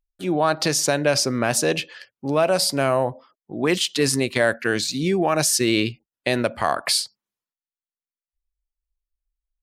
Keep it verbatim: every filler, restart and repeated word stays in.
you want to send us a message, let us know which Disney characters you want to see in the parks.